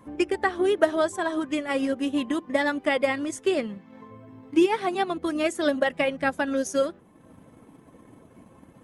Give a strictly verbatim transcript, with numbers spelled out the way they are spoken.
Diketahui bahwa Salahuddin Ayyubi hidup dalam keadaan miskin. Dia hanya mempunyai selembar kain kafan lusuh